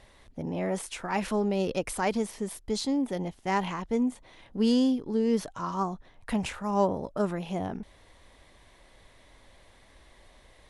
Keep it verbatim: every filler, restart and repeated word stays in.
The merest trifle may excite his suspicions, and if that happens, we lose all control over him.